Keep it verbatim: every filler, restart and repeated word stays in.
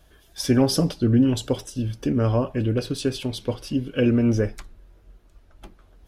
C'est l'enceinte de l'Union sportive Témara et de l'Association sportive El Menzeh.